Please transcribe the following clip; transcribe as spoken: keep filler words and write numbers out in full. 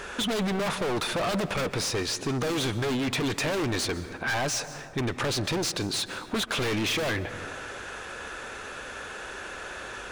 may be muffled for other purposes than those of mere utilitarianism, as, in the present instance, was clearly shown.